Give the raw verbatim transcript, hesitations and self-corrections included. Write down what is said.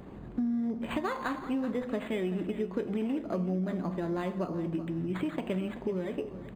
Um, have I asked you this question already? If you could relive a moment of your life, what would it be? You say secondary school, right?